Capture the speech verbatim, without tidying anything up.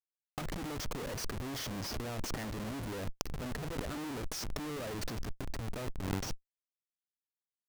Archaeological excavations throughout Scandinavia uncovered amulets theorized as depicting dolphins.